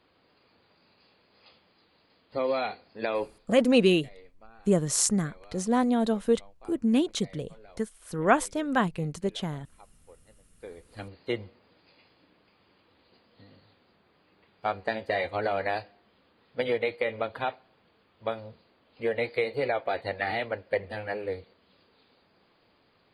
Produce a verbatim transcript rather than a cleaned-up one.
Let me be. The other snapped as Lanyard offered, good-naturedly, to thrust him back into the chair.